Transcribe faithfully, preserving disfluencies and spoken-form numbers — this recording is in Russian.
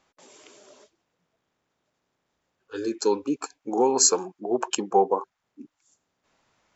литл биг голосом губки боба